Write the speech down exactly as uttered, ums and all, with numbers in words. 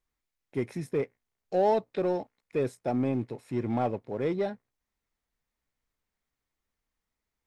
que existe otro testamento firmado por ella